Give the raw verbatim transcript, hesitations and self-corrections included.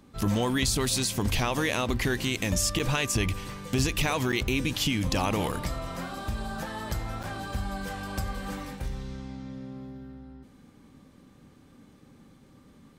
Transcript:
For more resources from Calvary Albuquerque and Skip Heitzig, visit calvary a b q dot org.